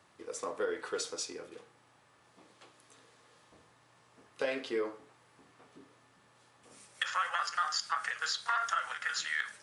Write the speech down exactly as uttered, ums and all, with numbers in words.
That's not very Christmassy of you. Thank you. If I was not stuck in the spot, I would kiss you.